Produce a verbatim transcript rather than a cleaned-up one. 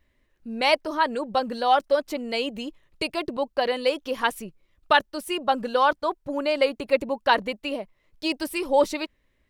ਮੈਂ ਤੁਹਾਨੂੰ ਬੰਗਲੌਰ ਤੋਂ ਚੇਨੱਈ ਦੀ ਟਿਕਟ ਬੁੱਕ ਕਰਨ ਲਈ ਕਿਹਾ ਸੀ ਪਰ ਤੁਸੀਂ ਬੰਗਲੌਰ ਤੋਂ ਪੁਣੇ ਲਈ ਟਿਕਟ ਬੁੱਕ ਕਰ ਦਿੱਤੀ ਹੈ। ਕੀ ਤੁਸੀਂ ਹੋਸ਼ ਵਿੱਚ